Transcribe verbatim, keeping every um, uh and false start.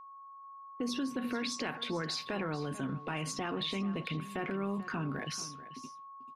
This was the first step towards federalism by establishing the Confederal Congress.